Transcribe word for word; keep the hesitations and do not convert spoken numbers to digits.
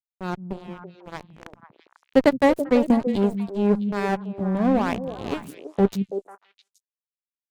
So the first reason is you have no idea, or